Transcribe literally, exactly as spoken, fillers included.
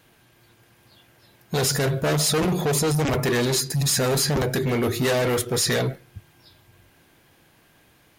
Las carpas son lujosas de materiales utilizados en la tecnología aeroespacial.